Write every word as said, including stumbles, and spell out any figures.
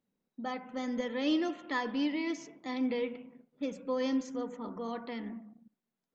But when the reign of Tiberius ended, his poems were forgotten.